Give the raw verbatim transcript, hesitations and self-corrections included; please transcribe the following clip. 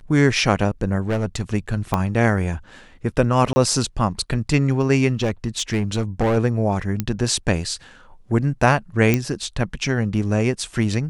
We're shut up in a relatively confined area. If the Nautilus's pumps continually injected streams of boiling water into this space, wouldn't that raise its temperature and delay its freezing?